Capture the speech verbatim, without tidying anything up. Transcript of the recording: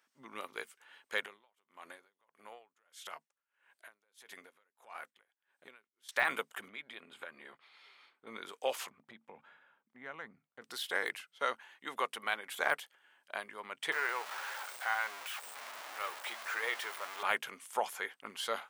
well, they've paid a lot of money, they've gotten all dressed up, and they're sitting there very quietly. You know, stand-up comedians venue, and there's often people yelling at the stage. So you've got to manage that, and your material, and, you know, keep creative and light and frothy, and so